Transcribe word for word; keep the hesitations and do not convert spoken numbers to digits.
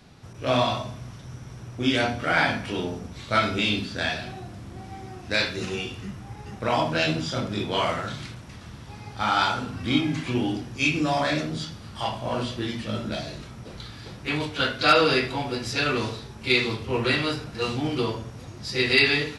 So we have tried to convince them that the problems of the world are due to ignorance of our spiritual life. Hemos tratado de convencerlos que los problemas del mundo se deben